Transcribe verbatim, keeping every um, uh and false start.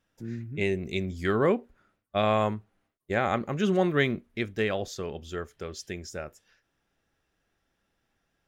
mm-hmm. in in Europe. Um, yeah, I'm I'm just wondering if they also observe those things that